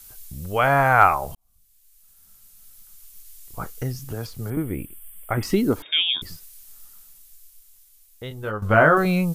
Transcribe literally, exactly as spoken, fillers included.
Wow. What is this movie? I see the face. In their varying